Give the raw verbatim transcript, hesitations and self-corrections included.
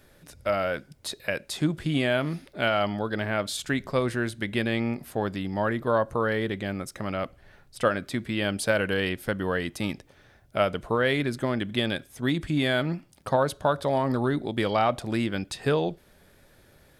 Uh, t- at two p.m., um, we're going to have street closures beginning for the Mardi Gras parade. Again, that's coming up starting at two p.m. Saturday, February eighteenth. Uh, the parade is going to begin at three p.m. Cars parked along the route will be allowed to leave until